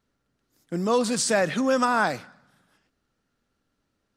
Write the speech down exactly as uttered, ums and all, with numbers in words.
When Moses said, "Who am I?"